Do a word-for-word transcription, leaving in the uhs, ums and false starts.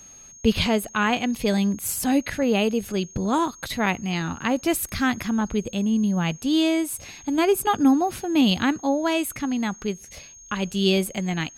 because I am feeling so creatively blocked right now. I just can't come up with any new ideas, and that is not normal for me. I'm always coming up with ideas and then I